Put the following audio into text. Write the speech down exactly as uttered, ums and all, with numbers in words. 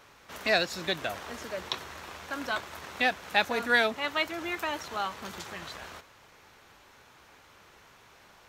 Yeah, this is good though. This is good. Thumbs up. Yep, halfway so, through. Halfway through Beer Fest. Well, once we finish that.